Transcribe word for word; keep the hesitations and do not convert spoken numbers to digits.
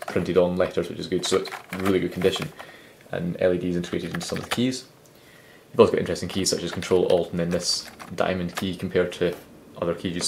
printed on letters, which is good, so it's really good condition. And L E Ds integrated into some of the keys. You've also got interesting keys such as Control Alt and then this diamond key compared to other keys you